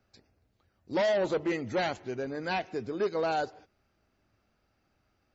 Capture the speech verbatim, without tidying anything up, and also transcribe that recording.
Laws are being drafted and enacted to legalize